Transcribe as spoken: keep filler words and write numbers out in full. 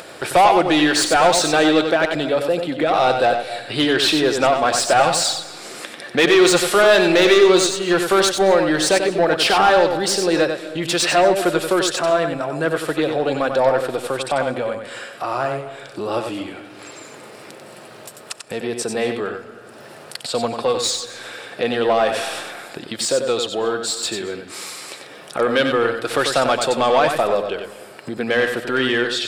Your thought would be your spouse, and now you look back and you go, thank you, God, that he or she is not my spouse. Maybe it was a friend, maybe it was your firstborn, your secondborn, a child recently that you just held for the first time, and I'll never forget holding my daughter for the first time and going, I love you. Maybe it's a neighbor, someone close in your life that you've said those words to. And I remember the first time I told my wife I loved her. We've been married for three years.